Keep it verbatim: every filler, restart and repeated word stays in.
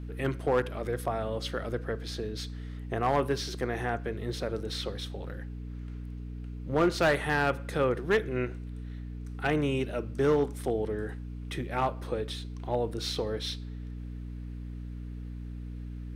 import other files for other purposes, and all of this is going to happen inside of this source folder. Once I have code written, I need a build folder to output all of the source